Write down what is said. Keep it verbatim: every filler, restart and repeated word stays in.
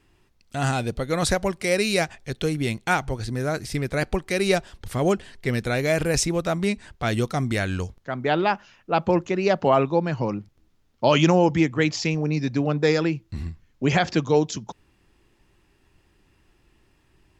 Ajá, después que no sea porquería, estoy bien. Ah, porque si me da, si me traes porquería, por favor, que me traiga el recibo también para yo cambiarlo. Cambiar la, la porquería por algo mejor. Oh, you know what would be a great scene we need to do one day, Eli? Mm-hmm. We have to go to